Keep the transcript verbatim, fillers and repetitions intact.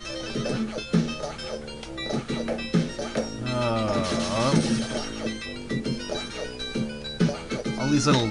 Uh, all these little